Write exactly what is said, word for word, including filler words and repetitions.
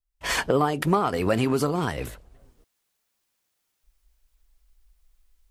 Like Marley when he was alive.